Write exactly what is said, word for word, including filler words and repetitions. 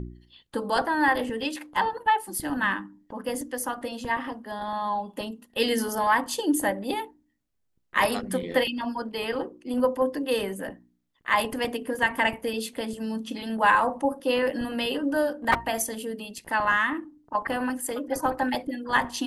Tu bota na área jurídica, ela não vai funcionar. Porque esse pessoal tem jargão, tem... eles usam latim, sabia? Aí tu Sabia. treina o modelo língua portuguesa. Aí tu vai ter que usar características de multilingual, porque no meio do- da peça jurídica lá, qualquer uma que seja, o pessoal tá metendo latim